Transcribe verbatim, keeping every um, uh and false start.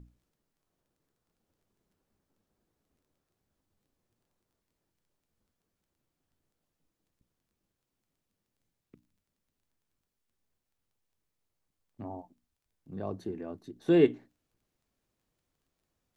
哦，了解了解，所以